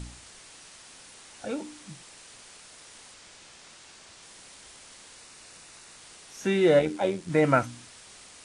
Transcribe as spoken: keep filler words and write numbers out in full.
Aí sí, hay, hay demás.